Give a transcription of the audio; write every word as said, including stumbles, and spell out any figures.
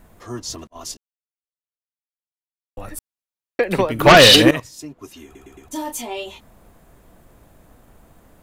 Heard some of the bosses. What? Keeping quiet, eh? I'll sync with you. Date.